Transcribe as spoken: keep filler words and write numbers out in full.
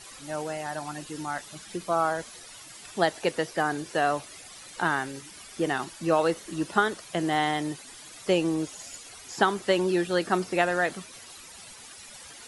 no way, I don't want to do March. It's too far. Let's get this done. So, um, you know, you always, you punt, and then things, something usually comes together right before.